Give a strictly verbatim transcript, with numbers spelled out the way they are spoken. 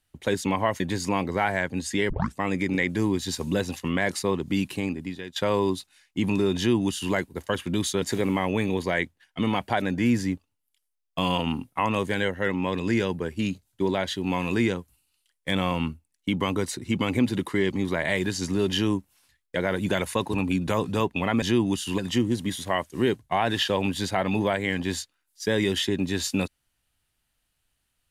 a place in my heart for just as long as I have, and to see everybody finally getting their due is just a blessing from Maxo, the B King, the D J Chose, even Lil Ju, which was like the first producer I took under my wing. Was like, I mean, my partner Deezy, um, I don't know if y'all ever heard of Mona Leo, but he do a lot of shit with Mona Leo. And um, he brung us, he brung him to the crib, and he was like, hey, this is Lil Ju. Y'all gotta, you gotta fuck with him. He dope, dope. And when I met Ju, which was like Ju, his beats was hard off the rip. All I just showed him just how to move out here and just sell your shit and just, you know,